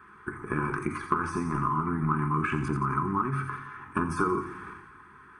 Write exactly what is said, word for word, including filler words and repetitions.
at expressing and honoring my emotions in my own life. And so